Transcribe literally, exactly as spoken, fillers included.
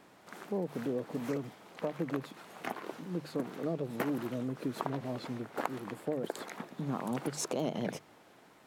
What I could do, I could um, propagate, make some, a lot of wood and make a small house in the, in the forest. No, I'll be scared.